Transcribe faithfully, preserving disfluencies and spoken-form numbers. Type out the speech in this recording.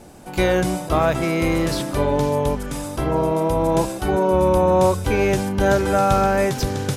Pahisko, walk, walk in the light,